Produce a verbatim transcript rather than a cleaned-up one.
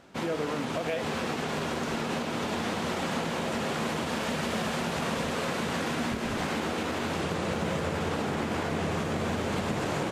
The other room. Okay.